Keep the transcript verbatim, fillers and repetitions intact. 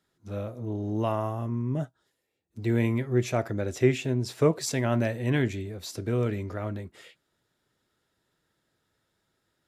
The Lam, doing root chakra meditations, focusing on that energy of stability and grounding.